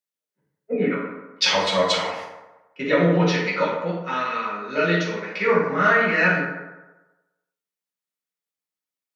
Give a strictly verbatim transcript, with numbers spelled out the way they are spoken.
Tonino, ciao ciao ciao. Che diamo voce e corpo alla legione che ormai è arri